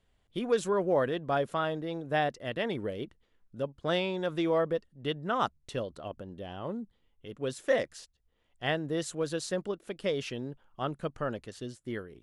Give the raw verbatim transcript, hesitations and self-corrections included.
He was rewarded by finding that, at any rate, the plane of the orbit did not tilt up and down. It was fixed, and this was a simplification on Copernicus's theory.